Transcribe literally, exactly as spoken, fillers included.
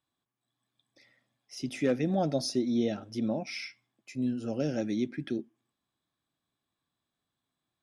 Si tu avais moins dansé hier dimanche, tu nous aurais réveillés plus tôt.